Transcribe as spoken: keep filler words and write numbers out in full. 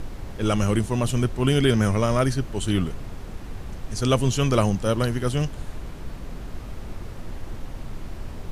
la mejor información disponible y el mejor análisis posible. Esa es la función de la Junta de Planificación